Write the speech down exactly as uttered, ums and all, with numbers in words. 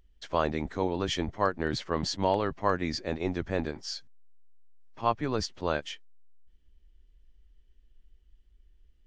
finding coalition partners from smaller parties and independents. Populist pledge.